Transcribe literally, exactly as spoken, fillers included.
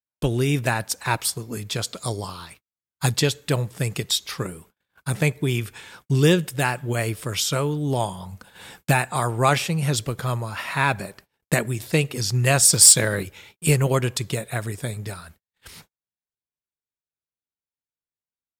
believe that's absolutely just a lie. I just don't think it's true. I think we've lived that way for so long that our rushing has become a habit that we think is necessary in order to get everything done.